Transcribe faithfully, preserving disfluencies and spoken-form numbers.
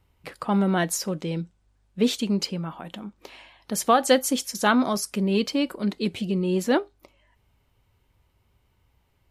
Kommen wir mal zu dem wichtigen Thema heute. Das Wort setzt sich zusammen aus Genetik und Epigenese.